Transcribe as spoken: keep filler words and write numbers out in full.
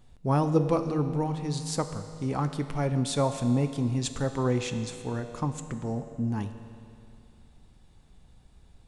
While the butler brought his supper, he occupied himself in making his preparations for a comfortable night.